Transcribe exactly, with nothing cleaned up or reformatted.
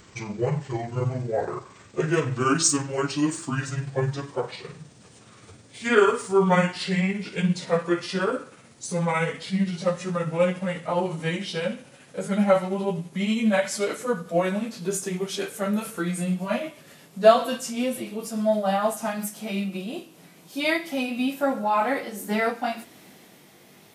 or one kilogram of water. Again, very similar to the freezing point depression. Here, for my change in temperature, so my change in temperature, my boiling point elevation, is going to have a little b next to it for boiling to distinguish it from the freezing point. Delta T is equal to moles times K V. Here, K V for water is zero point five.